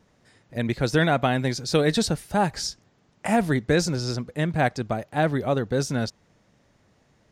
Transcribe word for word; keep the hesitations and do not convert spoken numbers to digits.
And because they're not buying things, so it just affects every business, is impacted by every other business.